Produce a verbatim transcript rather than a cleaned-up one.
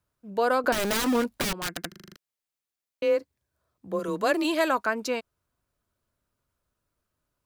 बरो गायना म्हूण फामाद बरोबर न्ही हें लोकांचें.